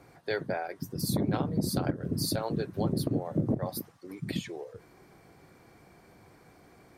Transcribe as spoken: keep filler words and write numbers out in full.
their bags, the tsunami sirens sounded once more across the bleak shore.